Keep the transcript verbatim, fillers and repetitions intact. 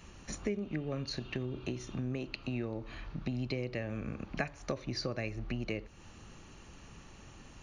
thing you want to do is make your beaded um, that stuff you saw that is beaded,